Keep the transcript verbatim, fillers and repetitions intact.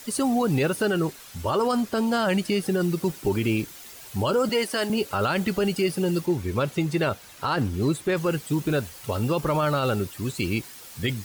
దేశం ఓ నిరసనను బలవంతంగా అణిచేసినందుకు పొగిడి, మరో దేశాన్ని అలాంటి పని చేసినందుకు విమర్శించిన ఆ న్యూస్ పేపర్ చూపిన ద్వంద్వ ప్రమాణాలను చూసి దిగ్